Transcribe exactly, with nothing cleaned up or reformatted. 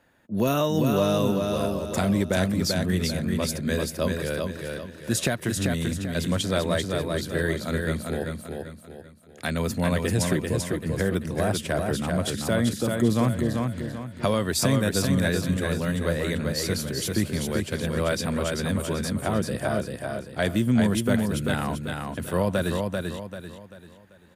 Well, well, well, well. Time to get back into some reading, and must admit it felt good. This chapter for me, as much as I liked it, was very uneventful. I know it's more like a history book compared to the last chapter. Not much exciting stuff goes on here. However, saying that doesn't mean I didn't enjoy learning by Egan and my sister. Speaking of which, I didn't realize how much of an influence and power they had. I have even more respect for them now, and for all that is